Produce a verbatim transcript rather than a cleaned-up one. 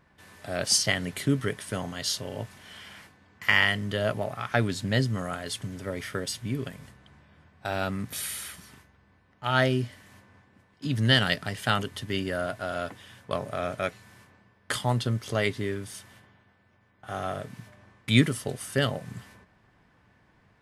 uh, Stanley Kubrick film I saw, and, uh, well, I was mesmerized from the very first viewing. Um, I, even then, I, I found it to be, a, a, well, a, a contemplative, uh, beautiful film.